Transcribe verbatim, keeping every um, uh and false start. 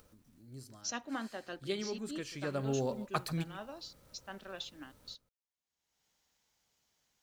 Не знаю. S'ha comentat al Я не могу сказать, что я там его отменил.